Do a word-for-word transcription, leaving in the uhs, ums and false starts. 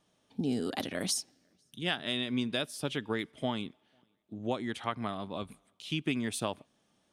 new editors. Yeah, and I mean, that's such a great point, what you're talking about, of, of keeping yourself